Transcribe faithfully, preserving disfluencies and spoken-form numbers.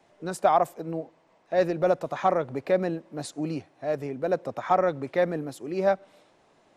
الناس تعرف انه هذه البلد تتحرك بكامل مسؤوليها، هذه البلد تتحرك بكامل مسؤوليها